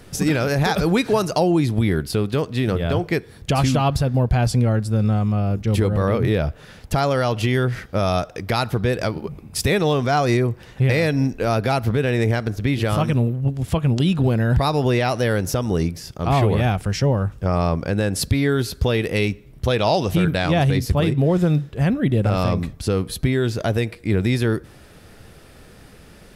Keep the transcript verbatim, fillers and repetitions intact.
So, you know, it ha week one's always weird. So don't you know? Yeah. Don't get Josh too... Dobbs had more passing yards than um, uh, Joe, Joe Burrow. Burrow yeah, Tyler Algier. Uh, God forbid, uh, standalone value, yeah. and uh, God forbid anything happens to Bijan. Fucking fucking league winner. Probably out there in some leagues. I'm oh, sure. Oh yeah, for sure. Um, and then Spears played a. Played all the third he, downs, yeah, he basically. Played more than Henry did, I um, think. So Spears, I think, you know, these are